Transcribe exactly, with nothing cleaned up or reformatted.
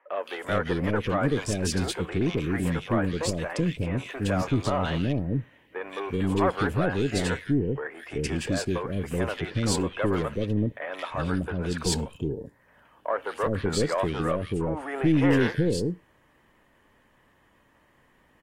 of the American uh, Enterprise Institute, leading Enterprise think tank in two thousand nine, then moved then to Harvard, Harvard last year, year, where he teaches where he at both the Kennedy School of Government and the Harvard Business School. School. Arthur Brooks Arthur is the author of Who Really Cares?